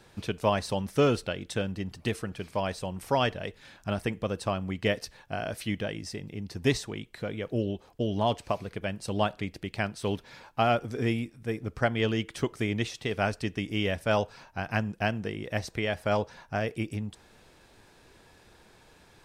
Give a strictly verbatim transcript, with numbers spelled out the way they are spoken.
Advice on Thursday turned into different advice on Friday, and I think by the time we get uh, a few days in, into this week, uh, yeah, all all large public events are likely to be cancelled. Uh, the, the the Premier League took the initiative, as did the E F L uh, and and the S P F L uh, in.